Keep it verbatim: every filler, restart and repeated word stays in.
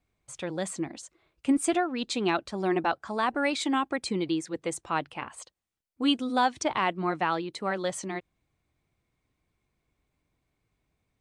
Listeners, consider reaching out to learn about collaboration opportunities with this podcast. We'd love to add more value to our listeners.